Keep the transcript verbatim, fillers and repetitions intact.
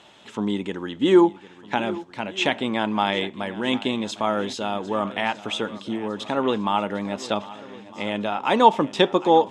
for me to get a review, kind of kind of checking on my, my ranking as far as uh, where I'm at for certain keywords, kind of really monitoring that stuff. And uh, I know from typical